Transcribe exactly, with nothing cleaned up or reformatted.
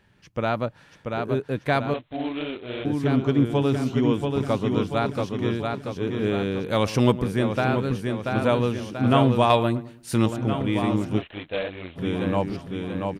Esperava, esperava, uh, acaba esperava por, uh, por ser um bocadinho falacioso por causa das datas, que uh, elas são apresentadas, mas elas não valem se não se cumprirem os dois critérios de novos